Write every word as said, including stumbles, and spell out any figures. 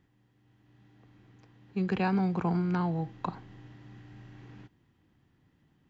и грянул гром на окко